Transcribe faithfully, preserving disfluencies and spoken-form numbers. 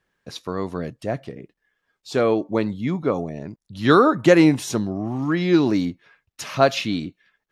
for over a decade. So when you go in, you're getting some really touchy